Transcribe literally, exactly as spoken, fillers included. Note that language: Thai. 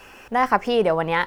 ได้ค่ะพี่เดี๋ยววันนี้